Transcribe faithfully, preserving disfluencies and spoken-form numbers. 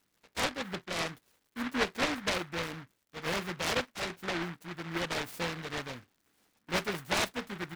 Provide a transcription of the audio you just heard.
out of the plant into a closed bowel drain that has a direct outflow into the nearby Seine River. Let us draft it to the